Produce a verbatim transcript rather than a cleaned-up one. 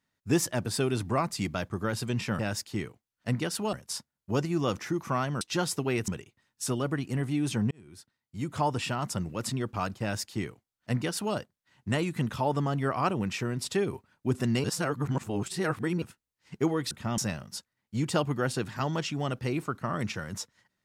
This episode is brought to you by Progressive Insurance. Ask Q. And guess what? Whether you love true crime or just the way it's made, celebrity interviews or news, you call the shots on what's in your podcast queue. And guess what? Now you can call them on your auto insurance too with the name. It works. Calm sounds. You tell Progressive how much you want to pay for car insurance,